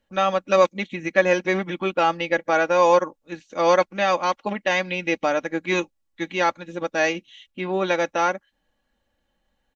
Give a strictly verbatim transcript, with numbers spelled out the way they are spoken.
अपना मतलब अपनी फिजिकल हेल्थ पे भी बिल्कुल काम नहीं कर पा रहा था, और इस और अपने आप आप को भी टाइम नहीं दे पा रहा था, क्योंकि क्योंकि आपने जैसे बताया ही कि वो लगातार